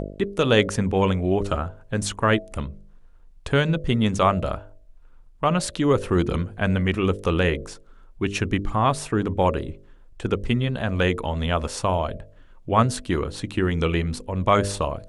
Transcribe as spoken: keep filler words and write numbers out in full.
Dip the legs in boiling water and scrape them. Turn the pinions under. Run a skewer through them and the middle of the legs, which should be passed through the body, to the pinion and leg on the other side, one skewer securing the limbs on both sides.